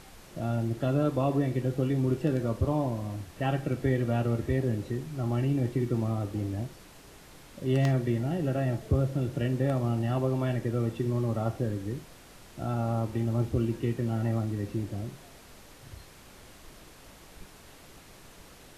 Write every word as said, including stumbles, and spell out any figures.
அந்த கதை பாபு என்கிட்ட சொல்லி முடித்ததுக்கப்புறம் கேரக்டர் பேர் வேறு ஒரு பேர் இருந்துச்சு. நான் மணின்னு வச்சுக்கிட்டுமா அப்படின்னேன். ஏன் அப்படின்னா, இல்லைடா என் பர்சனல் ஃப்ரெண்டு, அவன் ஞாபகமாக எனக்கு ஏதோ வச்சுக்கணுன்னு ஒரு ஆசை இருக்குது அப்படின்ற மாதிரி சொல்லி கேட்டு நானே வாங்கி வச்சுக்கிட்டேன்.